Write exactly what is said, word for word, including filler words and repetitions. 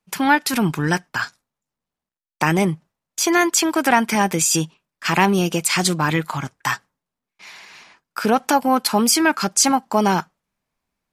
통할 줄은 몰랐다. 나는 친한 친구들한테 하듯이 가람이에게 자주 말을 걸었다. 그렇다고 점심을 같이 먹거나